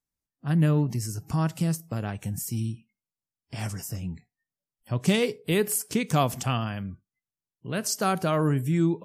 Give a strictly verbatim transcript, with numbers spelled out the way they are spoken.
I know this is a podcast, but I can see everything. Okay, it's kickoff time. Let's start our review